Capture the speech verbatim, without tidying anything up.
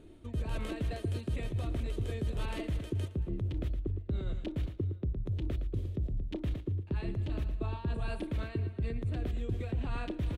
Du kam halt, dass ich Hip-Hop nicht begreif. Alter, was, du hast mein Interview gehabt.